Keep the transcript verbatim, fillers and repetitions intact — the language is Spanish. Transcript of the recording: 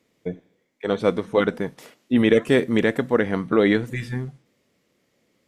que no sea tu fuerte. Y mira que, mira que, por ejemplo, ellos dicen,